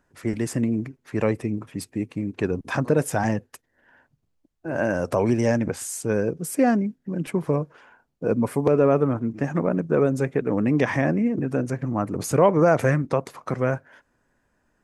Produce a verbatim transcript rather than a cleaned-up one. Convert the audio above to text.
في listening، في writing، في speaking كده. امتحان ثلاث ساعات. آه طويل يعني، بس آه بس يعني بنشوفها. المفروض بقى ده بعد ما نمتحنه بقى نبدأ بقى نذاكر وننجح، يعني نبدأ نذاكر المعادلة. بس رعب بقى، فاهم؟ تقعد تفكر بقى